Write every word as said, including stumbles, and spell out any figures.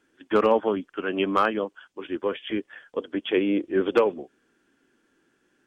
zbiorowo i które nie mają możliwości odbycia jej w domu.